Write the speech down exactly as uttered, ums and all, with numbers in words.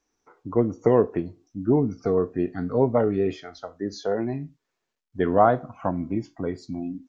Goodthorpe, Goodthorpe and all variations of this surname derive from this place name.